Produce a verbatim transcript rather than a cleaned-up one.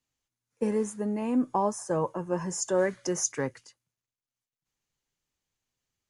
It is the name also of a historic district.